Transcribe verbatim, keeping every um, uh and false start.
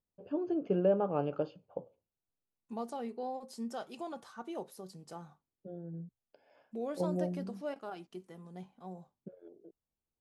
평생 딜레마가 아닐까 싶어. 맞아, 이거 진짜, 이거는 답이 없어, 진짜. 음, 뭘 어머, 선택해도 후회가 있기 때문에, 어.